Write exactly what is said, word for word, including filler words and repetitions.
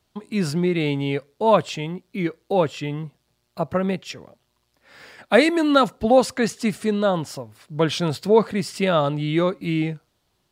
измерении очень и очень опрометчиво. А именно в плоскости финансов большинство христиан ее и